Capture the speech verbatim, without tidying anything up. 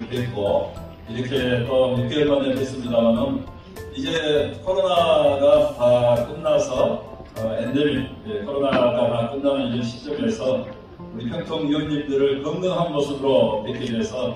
됐고 이렇게 또 육 개월 만에 됐습니다만은 이제 코로나가 다 끝나서 어, 엔데믹 예, 코로나가 다 끝나는 이제 시점에서 우리 평통 위원님들을 건강한 모습으로 뵙기 위해서